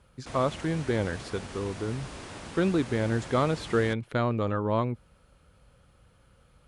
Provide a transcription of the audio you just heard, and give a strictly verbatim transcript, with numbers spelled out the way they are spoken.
These Austrian banners, said Bilibin. Friendly banners gone astray and found on a wrong